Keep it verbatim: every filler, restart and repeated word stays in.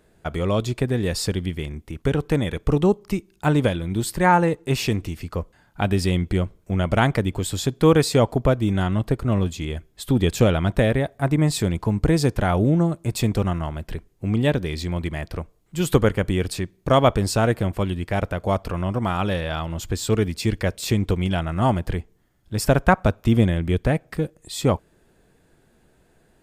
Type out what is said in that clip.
biologiche degli esseri viventi per ottenere prodotti a livello industriale e scientifico. Ad esempio, una branca di questo settore si occupa di nanotecnologie, studia cioè la materia a dimensioni comprese tra uno e cento nanometri, un miliardesimo di metro. Giusto per capirci, prova a pensare che un foglio di carta A quattro normale ha uno spessore di circa centomila nanometri. Le start-up attive nel biotech si occupano